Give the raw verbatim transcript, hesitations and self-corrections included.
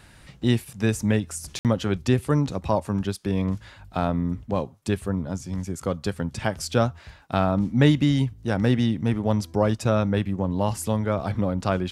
If this makes too much of a difference, apart from just being, um, well, different, as you can see, it's got different texture. Um, maybe, yeah, maybe maybe one's brighter, maybe one lasts longer. I'm not entirely